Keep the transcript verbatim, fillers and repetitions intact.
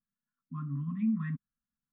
On morning when